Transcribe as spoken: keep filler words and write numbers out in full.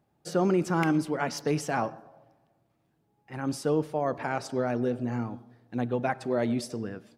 So many times where I space out, and I'm so far past where I live now, and I go back to where I used to live.